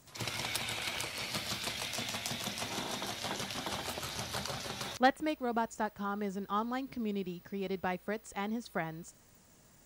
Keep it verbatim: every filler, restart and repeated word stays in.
Let's Make Robots dot com is an online community created by Fritz and his friends